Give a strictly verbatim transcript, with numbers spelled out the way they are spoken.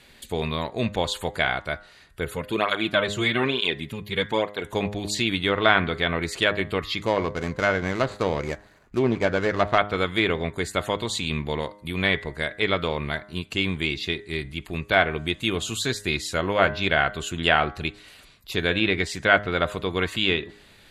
rispondono un po' sfocata. Per fortuna la vita ha le sue ironie, di tutti i reporter compulsivi di Orlando che hanno rischiato il torcicollo per entrare nella storia, l'unica ad averla fatta davvero con questa foto simbolo di un'epoca è la donna che invece eh, di puntare l'obiettivo su se stessa lo ha girato sugli altri. C'è da dire che si tratta della fotografia